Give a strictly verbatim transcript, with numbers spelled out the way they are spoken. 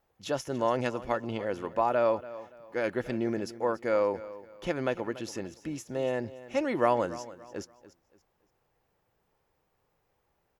Justin Long has a part in here as Roboto. Uh, Griffin Newman is Orko. Kevin Michael Richardson is Beastman. Henry Rollins as